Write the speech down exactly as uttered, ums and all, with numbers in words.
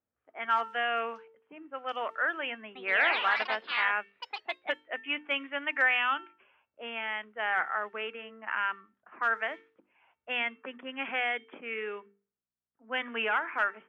And although it seems a little early in the year, a lot of us have put a few things in the ground and uh, are waiting um, harvest and thinking ahead to when we are harvesting